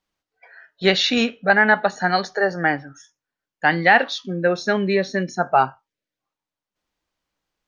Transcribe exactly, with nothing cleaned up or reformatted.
I així van anar passant els tres mesos, tan llargs com deu ser un dia sense pa.